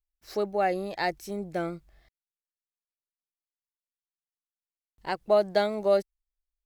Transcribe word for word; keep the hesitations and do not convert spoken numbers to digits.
February atindan akpodang